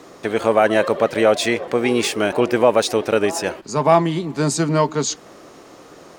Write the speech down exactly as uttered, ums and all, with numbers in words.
Wychowani jako patrioci powinniśmy kultywować tę tradycję. Za wami intensywny okres